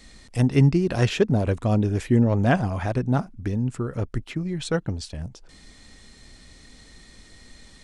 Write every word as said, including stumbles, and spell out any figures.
And indeed, I should not have gone to the funeral now had it not been for a peculiar circumstance.